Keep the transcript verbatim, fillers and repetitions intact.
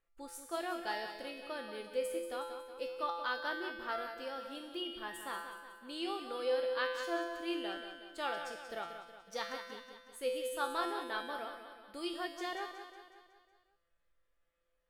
ପୁଷ୍କର ଗାୟତ୍ରୀଙ୍କ ନିର୍ଦ୍ଦେଶିତ ଏକ ଆଗାମୀ ଭାରତୀୟ ହିନ୍ଦୀ ଭାଷା ନିଓ-ନୋୟର ଆକ୍ସନ ଥ୍ରିଲର ଚଳଚ୍ଚିତ୍ର, ଯାହାକି ସେହି ସମାନ ନାମର ଦୁଇ ହଜାର